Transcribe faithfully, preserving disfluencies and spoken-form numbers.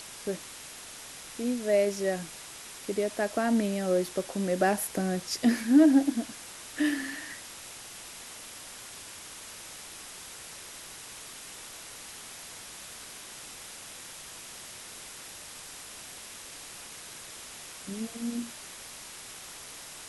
Que inveja. Queria estar com a minha hoje para comer bastante. Hum.